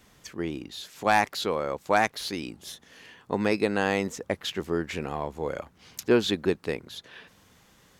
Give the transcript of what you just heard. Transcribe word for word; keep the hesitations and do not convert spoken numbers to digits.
threes, flax oil, flax seeds, omega nines, extra virgin olive oil. Those are good things.